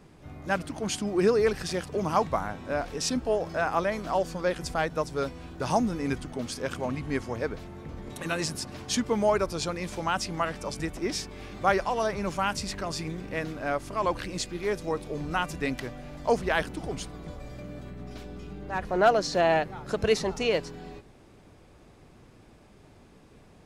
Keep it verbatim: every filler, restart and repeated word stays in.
Naar de toekomst toe, heel eerlijk gezegd, onhoudbaar. Uh, simpel uh, alleen al vanwege het feit dat we de handen in de toekomst er gewoon niet meer voor hebben. En dan is het super mooi dat er zo'n informatiemarkt als dit is, waar je allerlei innovaties kan zien en uh, vooral ook geïnspireerd wordt om na te denken over je eigen toekomst. Daar van alles uh, gepresenteerd.